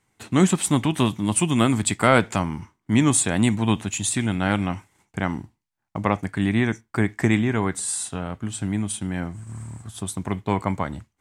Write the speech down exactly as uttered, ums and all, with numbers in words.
Ну и, собственно, тут отсюда, наверное, вытекают там минусы. Они будут очень сильно, наверное, прям обратно коррелировать с плюсами-минусами, собственно, продуктовой компании.